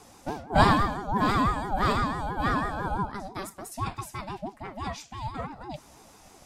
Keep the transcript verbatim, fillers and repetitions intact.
Wow, wow, wow, wow. Also das passiert, das war der Hügler, wer sperrt.